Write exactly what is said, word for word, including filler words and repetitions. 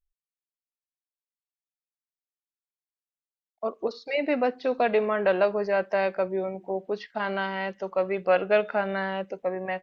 और उसमें भी बच्चों का डिमांड अलग हो जाता है, कभी उनको कुछ खाना है तो कभी बर्गर खाना है तो कभी मैक